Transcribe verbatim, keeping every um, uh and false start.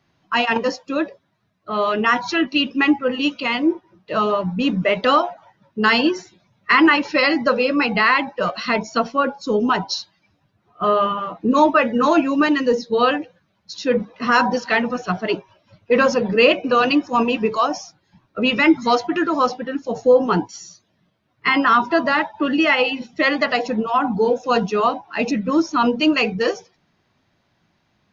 I understood uh, natural treatment only can uh, be better, nice, and I felt the way my dad uh, had suffered so much. Uh, no, but no human in this world should have this kind of a suffering. It was a great learning for me because we went hospital to hospital for four months. And after that, truly, I felt that I should not go for a job. I should do something like this